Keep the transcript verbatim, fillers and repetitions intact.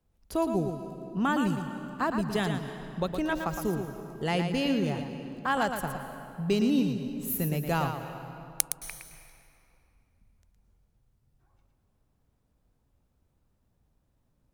Togo, Mali, Abidjan, Burkina Faso, Liberia, Alata, Benin, Senegal.